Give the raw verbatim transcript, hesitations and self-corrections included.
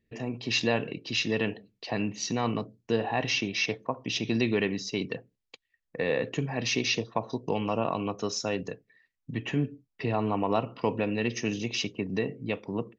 Üreten kişiler kişilerin kendisine anlattığı her şeyi şeffaf bir şekilde görebilseydi, e, tüm her şey şeffaflıkla onlara anlatılsaydı, bütün planlamalar problemleri çözecek şekilde yapılıp